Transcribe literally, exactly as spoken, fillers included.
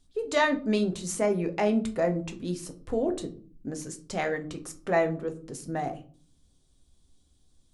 "You don't mean to say you ain't going to be supported?" Missus Tarrant exclaimed with dismay.